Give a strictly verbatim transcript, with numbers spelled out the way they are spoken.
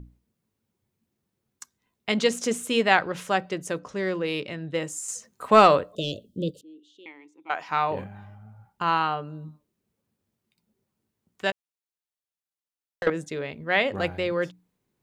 And just to see that reflected so clearly in this quote that Mitzi shares about how Yeah. um, that I was doing, right? Like they were Right.